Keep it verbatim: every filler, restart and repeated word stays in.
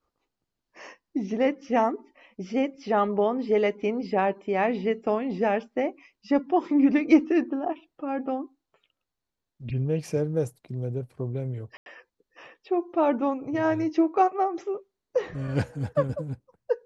Jilet jant, jet, jambon, jelatin, jartiyer, jeton, jarse, Japon gülü getirdiler. Pardon. Gülmek serbest. Gülmede problem yok. Çok pardon. Yani çok anlamsız.